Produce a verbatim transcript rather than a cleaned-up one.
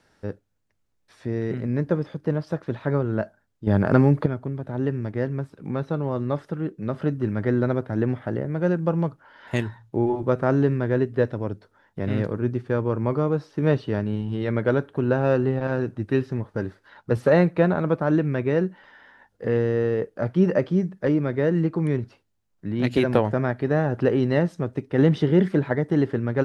في مم. ان انت بتحط نفسك في الحاجة ولا لا. يعني انا ممكن اكون بتعلم مجال مس... مثلا، ولنفرض نفرض دي المجال اللي انا بتعلمه حاليا مجال البرمجة، حلو. وبتعلم مجال الداتا برضو. يعني هي مم. اوريدي فيها برمجة بس ماشي، يعني هي مجالات كلها ليها ديتيلز مختلفة. بس ايا كان انا بتعلم مجال، آه، اكيد اكيد اي مجال ليه كوميونتي، ليه كده اكيد طبعا. مجتمع كده، هتلاقي ناس ما بتتكلمش غير في الحاجات اللي في المجال